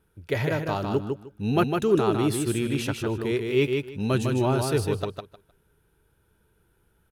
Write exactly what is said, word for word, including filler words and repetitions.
گہرا تعلق مٹو نامی سریلی شکلوں کے ایک مجموعہ سے ہوتا